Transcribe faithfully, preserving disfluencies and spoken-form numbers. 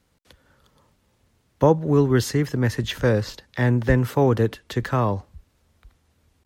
Bob will receive the message first and then forward it to Carl.